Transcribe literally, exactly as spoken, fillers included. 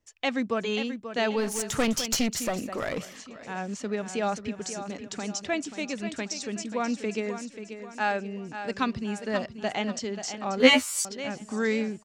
everybody, everybody there was twenty-two percent growth. Um, so we obviously asked people to submit the twenty twenty figures and twenty twenty-one figures. Um, the companies that, that entered our list uh, grew